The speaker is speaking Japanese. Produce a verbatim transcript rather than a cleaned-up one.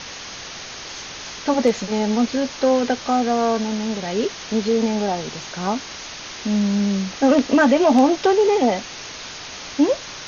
そうですね。もうずっと、だから何年ぐらい？ にじゅう 年ぐらいですか？うん。うんまあでも本当にね、ん